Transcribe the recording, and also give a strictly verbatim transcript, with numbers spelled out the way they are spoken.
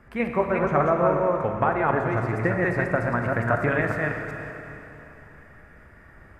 Aquí en COPE hemos hablado con varios de sus asistentes a estas manifestaciones